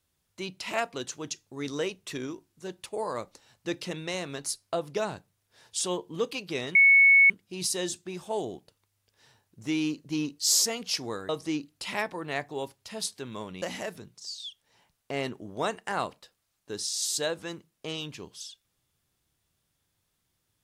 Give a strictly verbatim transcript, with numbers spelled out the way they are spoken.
the tablets which relate to the Torah, the commandments of God. So look again, he says, behold, the, the sanctuary of the tabernacle of testimony, the heavens, and went out the seven angels.